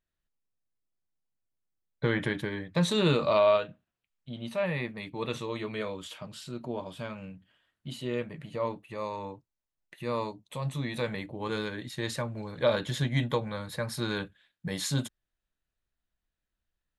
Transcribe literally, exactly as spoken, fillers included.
对对对，但是呃，你你在美国的时候有没有尝试过，好像一些美比较比较比较专注于在美国的一些项目，呃，就是运动呢，像是美式。